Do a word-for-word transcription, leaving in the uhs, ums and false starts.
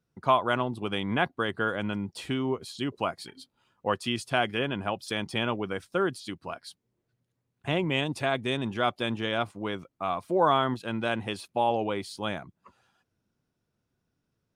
caught Reynolds with a neck breaker and then two suplexes. Ortiz tagged in and helped Santana with a third suplex. Hangman tagged in and dropped M J F with uh, forearms and then his fall away slam.